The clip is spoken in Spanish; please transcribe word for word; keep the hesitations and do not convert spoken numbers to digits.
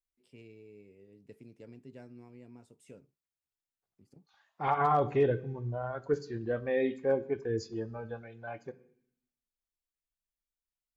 que definitivamente ya no había más opción. ¿Listo? Ah, ok, era como una cuestión ya médica que te decían, no, ya no hay nada que...